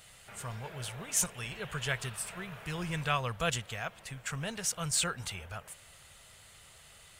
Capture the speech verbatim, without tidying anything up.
From what was recently a projected three billion dollars budget gap to tremendous uncertainty about